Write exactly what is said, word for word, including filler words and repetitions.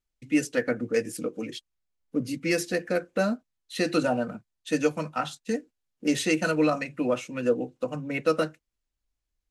GPS tracker ঢুকাই দিছিল police. ওই জিপিএস ট্র্যাকারটা সে তো জানে না, সে যখন আসছে এসে এখানে বলে আমি একটু ওয়াশরুমে যাব, তখন মেয়েটা তাকে